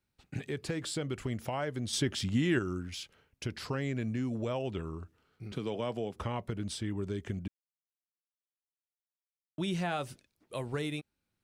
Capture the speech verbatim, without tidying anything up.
it takes them between five and six years to train a new welder mm. to the level of competency where they can do. We have a rating.